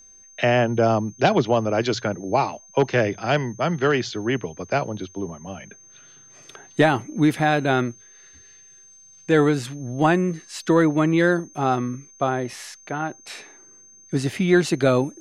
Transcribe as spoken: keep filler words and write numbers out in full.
And um, that was one that I just kind of, wow, okay, I'm I'm very cerebral, but that one just blew my mind. Yeah, we've had, um, there was one story one year um, by Scott, it was a few years ago,